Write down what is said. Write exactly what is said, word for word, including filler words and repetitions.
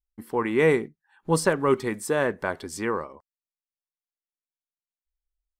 forty-eight, we'll set rotate Z back to zero.